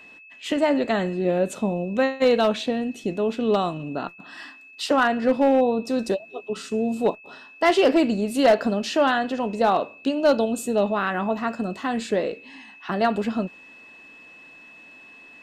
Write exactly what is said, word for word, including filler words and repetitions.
吃下去感觉从胃到身体都是冷的，吃完之后就觉得很不舒服。但是也可以理解，可能吃完这种比较冰的东西的话，然后它可能碳水含量不是很